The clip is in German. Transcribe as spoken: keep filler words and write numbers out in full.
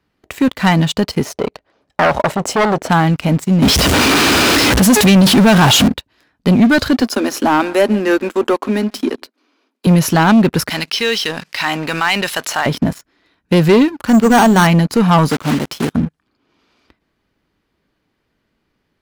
führt keine Statistik. Auch offizielle Zahlen kennt sie nicht. Das ist wenig überraschend, denn Übertritte zum Islam werden nirgendwo dokumentiert. Im Islam gibt es keine Kirche, kein Gemeindeverzeichnis. Wer will, kann sogar alleine zu Hause konvertieren.